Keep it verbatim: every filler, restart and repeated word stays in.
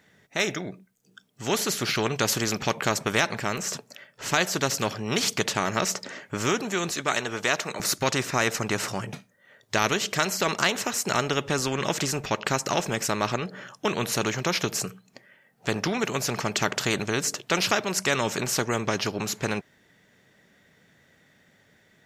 Hey du, wusstest du schon, dass du diesen Podcast bewerten kannst? Falls du das noch nicht getan hast, würden wir uns über eine Bewertung auf Spotify von dir freuen. Dadurch kannst du am einfachsten andere Personen auf diesen Podcast aufmerksam machen und uns dadurch unterstützen. Wenn du mit uns in Kontakt treten willst, dann schreib uns gerne auf Instagram bei Jerome's Pen and